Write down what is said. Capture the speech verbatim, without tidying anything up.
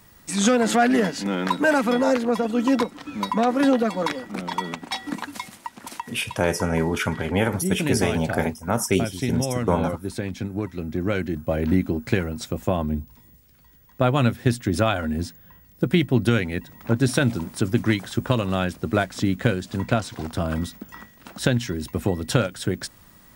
Στη ζώνη ασφαλείας. Ναι, ναι. Με ένα φρενάρισμα στο αυτοκίνητο, ναι. Μαυρίζουν τα κορμιά. Ναι, считается наилучшим примером с точки зрения координации и единности доноров. By one of history's ironies, the people doing it are descendants of the Greeks who colonized the Black Sea coast in classical times, centuries before the Turks who